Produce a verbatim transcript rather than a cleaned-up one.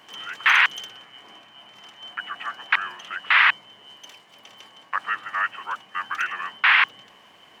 Victor Tango three oh six. Active denied to number eleven.